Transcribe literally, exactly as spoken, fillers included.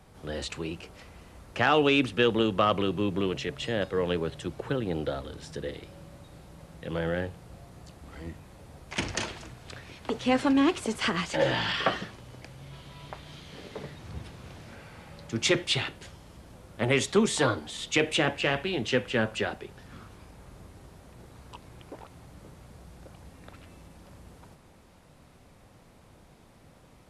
last week. Cal Weebs, Bill Blue, Bob Blue, Boo Blue, and Chip Chap are only worth two quillion dollars today. Am I right? Right. Be careful, Max. It's hot. Uh, to Chip Chap and his two sons, Chip Chap Chappy and Chip Chap Choppy.